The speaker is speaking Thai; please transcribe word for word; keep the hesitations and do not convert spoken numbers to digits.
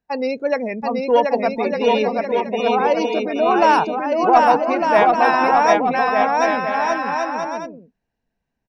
อันนี้ก็ยังเห็นทำตัวปกติดีปกติดีใครจะไปรู้ล่ะว่าเขาคิดแบบนั้น